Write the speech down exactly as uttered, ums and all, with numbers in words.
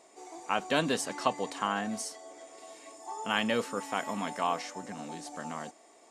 I've done this a couple times, and I know for a fact, oh my gosh, we're gonna lose Bernard.